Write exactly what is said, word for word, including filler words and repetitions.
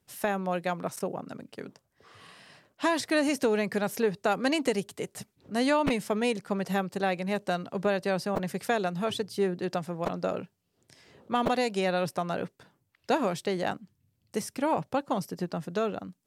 fem år gamla son. Nej men gud. Här skulle historien kunna sluta, men inte riktigt. När jag och min familj kommit hem till lägenheten och börjat göra sig i ordning för kvällen hörs ett ljud utanför våran dörr. Mamma reagerar och stannar upp. Då hörs det igen. Det skrapar konstigt utanför dörren.